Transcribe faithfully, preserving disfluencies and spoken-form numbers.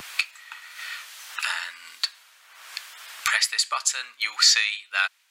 and press this button, you'll see that